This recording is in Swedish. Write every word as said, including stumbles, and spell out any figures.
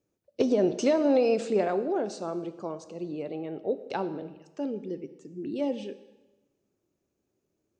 Egentligen i flera år så har amerikanska regeringen och allmänheten blivit mer